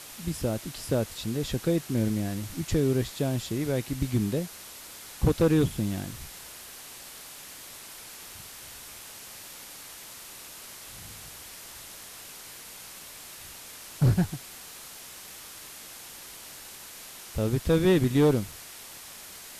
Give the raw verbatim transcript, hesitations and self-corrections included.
bir saat iki saat içinde, şaka etmiyorum yani. üç ay uğraşacağın şeyi belki bir günde kotarıyorsun yani. Tabii tabii biliyorum.